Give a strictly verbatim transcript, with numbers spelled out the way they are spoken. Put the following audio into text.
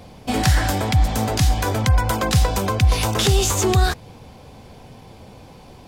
Kiss-moi.